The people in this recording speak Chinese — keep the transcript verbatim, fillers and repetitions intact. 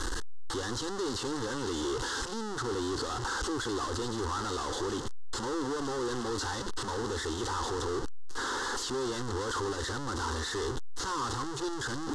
眼前这群人里拎出了一个，都是老奸巨猾的老狐狸，谋国谋人谋财，谋的是一塌糊涂。薛延国出了这么大的事，大唐君臣